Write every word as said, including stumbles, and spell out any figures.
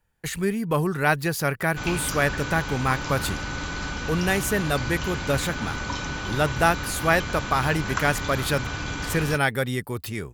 कश्मीरी बहुल राज्य सरकारको स्वायत्तताको मागपछि उन्नाइस सय नब्बेको दशकमा लद्दाख स्वायत्त पाहाडी विकास परिषद सिर्जना गरिएको थियो।